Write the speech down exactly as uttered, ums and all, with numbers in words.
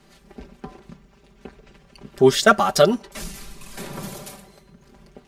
Push the button.